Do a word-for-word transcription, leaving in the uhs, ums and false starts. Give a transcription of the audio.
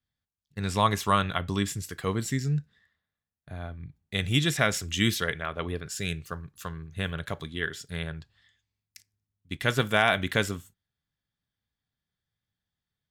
in his longest run, I believe, since the COVID season. Um, and he just has some juice right now that we haven't seen from, from him in a couple of years. And because of that, and because of